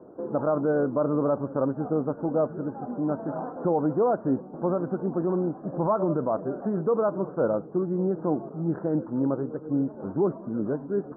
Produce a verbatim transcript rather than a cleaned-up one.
Naprawdę bardzo dobra atmosfera. Myślę, że to jest zasługa przede wszystkim naszych czołowych działaczy. Poza wysokim poziomem i powagą debaty, tu jest dobra atmosfera. Tu ludzie nie są niechętni, nie ma takiej złości w ludziach. To jest